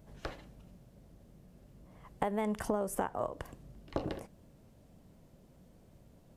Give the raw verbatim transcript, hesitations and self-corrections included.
and then close that up.